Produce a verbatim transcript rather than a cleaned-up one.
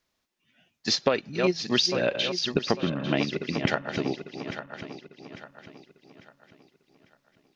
Despite years of research, the problem remains intractable.